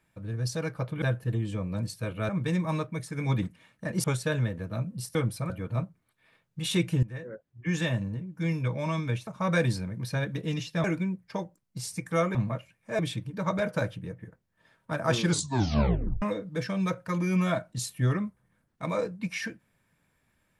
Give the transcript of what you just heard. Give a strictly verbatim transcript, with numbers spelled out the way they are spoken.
vesaire katılıyor. İster televizyondan, ister radyodan. Benim anlatmak istediğim o değil. Yani ister sosyal medyadan, istiyorum sana radyodan bir şekilde Evet. düzenli günde on on beş dakika haber izlemek. Mesela bir eniştem her gün çok istikrarlı var. Her bir şekilde haber takibi yapıyor. Hani Hmm. aşırısı da beş on dakikalığına istiyorum. Ama dik şu